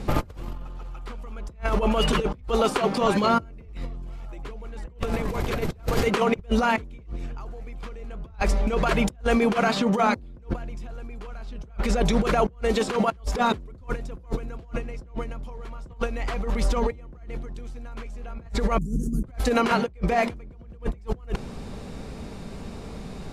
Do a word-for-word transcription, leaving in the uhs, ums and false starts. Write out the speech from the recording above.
I come from a town where most of the people are so close-minded. They go into school and they work in a job, but they don't even like it. I won't be put in a box. Nobody telling me what I should rock. Nobody telling me what I should drop. Cause I do what I want and just know I don't stop. Recording till four in the morning, they snoring. I'm pouring my soul into every story. I'm writing, producing, I mix it, I master, I'm building my craft, and I'm not looking back.